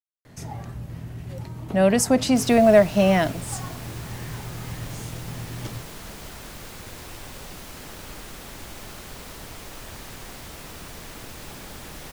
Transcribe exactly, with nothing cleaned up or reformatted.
Notice what she's doing with her hands.